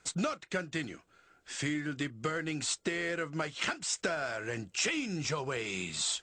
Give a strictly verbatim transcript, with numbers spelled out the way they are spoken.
not continue. Feel the burning stare of my hamster and change your ways.